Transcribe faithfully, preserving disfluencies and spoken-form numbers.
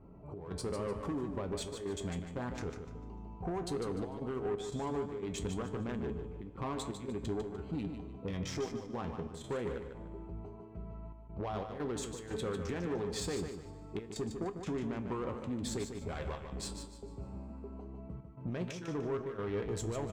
Cords that are approved by the sprayer's manufacturer. Cords that are longer or smaller gauge than recommended can cause the unit to overheat and shorten the life of the sprayer. While airless sprayers are generally safe, it's important to remember a few safety guidelines. Make sure the work area is well